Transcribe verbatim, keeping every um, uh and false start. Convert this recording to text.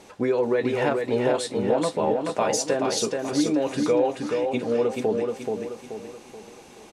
We already we have already lost have one of our bystanders, so three more to go in order for the